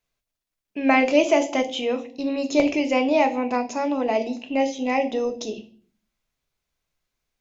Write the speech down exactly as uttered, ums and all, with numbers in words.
Malgré sa stature, il mit quelques années avant d'atteindre la Ligue nationale de hockey.